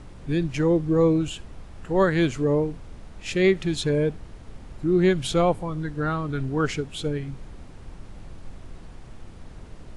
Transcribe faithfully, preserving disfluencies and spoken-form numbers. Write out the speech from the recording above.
Then Job rose, tore his robe, shaved his head, threw himself on the ground, and worshipped, saying,